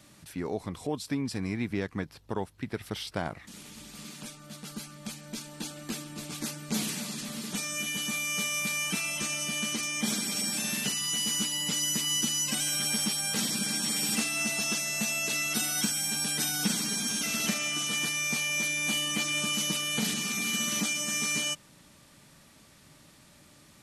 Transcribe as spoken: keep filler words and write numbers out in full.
Vir oggend godsdiens en hierdie week met Prof Pieter Verster.